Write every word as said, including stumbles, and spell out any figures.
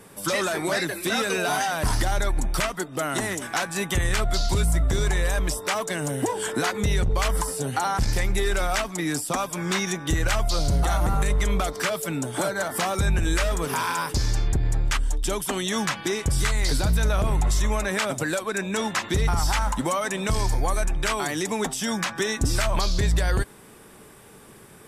Flow like what it feel like. Got up with carpet burn. I just can't help it, pussy good, it had me stalking her. Lock me up, officer. I can't get her off me, it's hard for me to get off of her. Got me thinking about cuffing her, falling in love with her. Joke's on you, bitch. Yeah. Cause I tell her hoe, she wanna help. Pull up with a new bitch. Uh-huh. You already know if I walk out the door, I ain't leaving with you, bitch. No. My bitch got rich.